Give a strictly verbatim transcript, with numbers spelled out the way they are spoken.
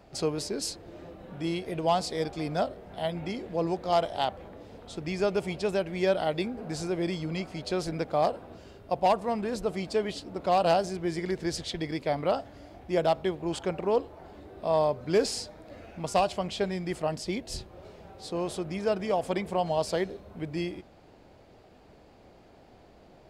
services, the advanced air cleaner and the Volvo Car app. So these are the features that we are adding. This is a very unique features in the car. Apart from this, the feature which the car has is basically three sixty degree camera, the adaptive cruise control, uh, bliss, massage function in the front seats. So, so these are the offering from our side with the